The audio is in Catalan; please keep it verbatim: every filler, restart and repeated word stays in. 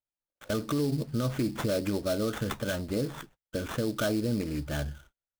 El club no fitxa jugadors estrangers pel seu caire militar.